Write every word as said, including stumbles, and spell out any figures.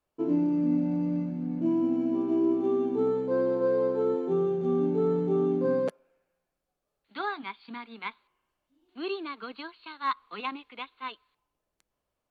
ドアが閉まります。無理なご乗車はおやめください。